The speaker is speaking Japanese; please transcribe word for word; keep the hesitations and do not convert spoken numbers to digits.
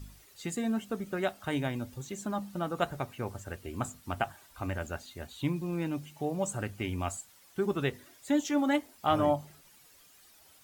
市勢の人々や海外の都市スナップなどが高く評価されています。また、カメラ雑誌や新聞への寄稿もされています。ということで、先週もね、あの、はい、